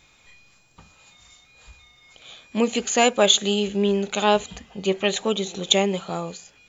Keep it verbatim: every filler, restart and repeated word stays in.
мы фиксай пошли в minecraft где происходит случайный хаос